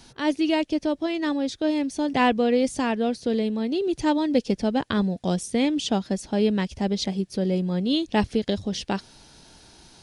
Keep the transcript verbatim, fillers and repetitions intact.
از دیگر کتاب‌های نمایشگاه امسال درباره سردار سلیمانی میتوان به کتاب عمو قاسم، شاخص‌های مکتب شهید سلیمانی، رفیق خوشبخت